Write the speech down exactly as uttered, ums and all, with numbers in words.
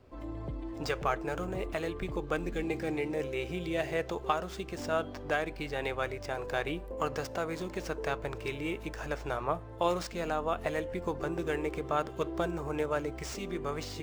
जब पार्टनरों ने L L P को बंद करने का निर्णय ले ही लिया है तो आर ओ सी के साथ दायर की जाने वाली जानकारी और दस्तावेजों के सत्यापन के लिए एक हलफनामा और उसके अलावा एल एल पी को बंद करने के बाद उत्पन्न होने वाले किसी भी भविष्य